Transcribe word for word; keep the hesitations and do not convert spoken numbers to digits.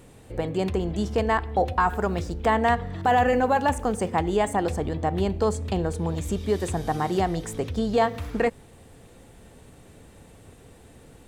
Independiente Indígena o Afro-Mexicana para renovar las concejalías a los ayuntamientos en los municipios de Santa María Mixtequilla,